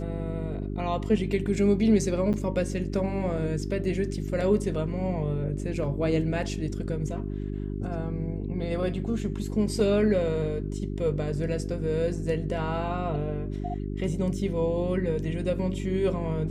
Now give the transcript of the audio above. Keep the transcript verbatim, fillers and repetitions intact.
Euh, alors après j'ai quelques jeux mobiles, mais c'est vraiment pour faire passer le temps. Euh, c'est pas des jeux type Fallout, c'est vraiment euh, tu sais, genre Royal Match, des trucs comme ça. Euh, mais ouais, du coup je suis plus console, euh, type bah, The Last of Us, Zelda, euh, Resident Evil, euh, des jeux d'aventure, hein,